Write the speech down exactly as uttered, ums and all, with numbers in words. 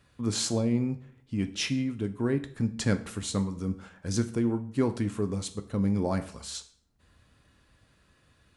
the slain, he achieved a great contempt for some of them, as if they were guilty for thus becoming lifeless.